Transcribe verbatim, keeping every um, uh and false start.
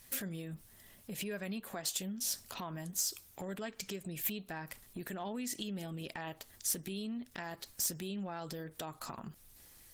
from you. If you have any questions, comments, or would like to give me feedback, you can always email me at sabine at sabine wilder dot com.